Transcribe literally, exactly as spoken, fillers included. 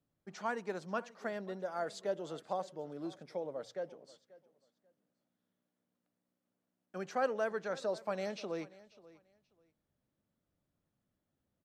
We try to get as much crammed into our schedules as possible, and we lose control of our schedules. And we try to leverage ourselves financially,